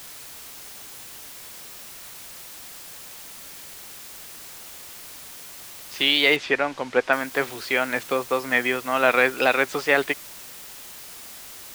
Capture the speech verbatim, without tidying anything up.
Sí, ya hicieron completamente fusión estos dos medios, ¿no? La red, la red social TikTok